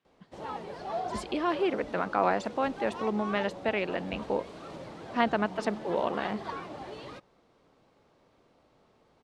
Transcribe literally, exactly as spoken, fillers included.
Siis ihan hirvittävän kauan, ja se pointti olisi tullut mun mielestä perille niin kuin vähentämättä sen puoleen.